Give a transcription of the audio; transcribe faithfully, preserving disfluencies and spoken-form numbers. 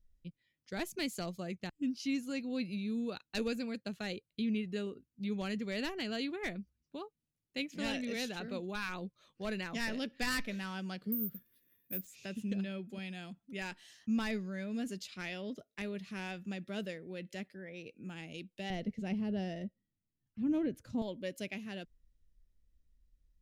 dress myself like that. And she's like, well, you, I wasn't worth the fight. You needed to, you wanted to wear that and I let you wear it. Well, thanks for yeah, letting me wear that. True. But wow, what an outfit. Yeah, I look back and now I'm like, ooh, that's, that's yeah. no bueno. Yeah. My room as a child, I would have, my brother would decorate my bed because I had a, I don't know what it's called, but it's like I had a